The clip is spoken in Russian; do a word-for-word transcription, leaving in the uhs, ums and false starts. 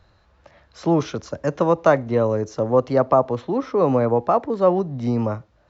слушаться это вот так делается. Вот я папу слушаю, моего папу зовут Дима.